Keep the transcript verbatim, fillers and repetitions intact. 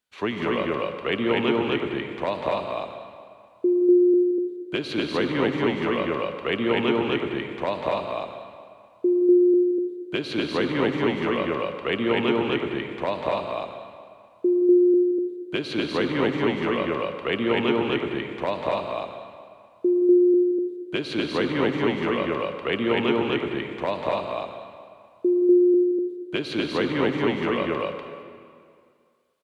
Free Europe, Europe. Radio, Radio Liberty, Praha. This is Radio Free Europe, Radio Liberty, Praha. This is Radio Free Europe, Radio Liberty, Praha. This is Radio Free Europe, Radio Liberty, Praha. This is Radio Free Europe, Radio Liberty, Praha. This is Radio Free Europe.